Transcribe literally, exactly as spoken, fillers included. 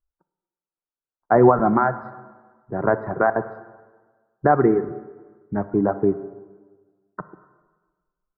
Aigua de maig, de raig a raig, d'abril, de fil a fil.